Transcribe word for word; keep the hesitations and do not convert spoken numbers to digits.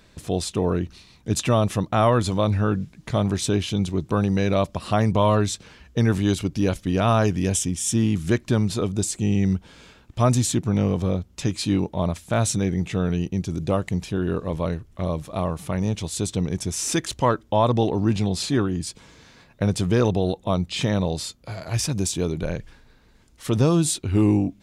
The full story. It's drawn from hours of unheard conversations with Bernie Madoff behind bars, interviews with the F B I, the S E C, victims of the scheme. Ponzi Supernova takes you on a fascinating journey into the dark interior of our, of our financial system. It's a six-part Audible original series, and it's available on channels. I said this the other day. For those who